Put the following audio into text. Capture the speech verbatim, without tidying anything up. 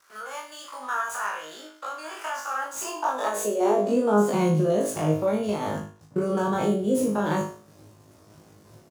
Melanie Kumalasari, pemilik restoran Simpang Asia di Los Angeles, California. Rumah ini Simpang Asia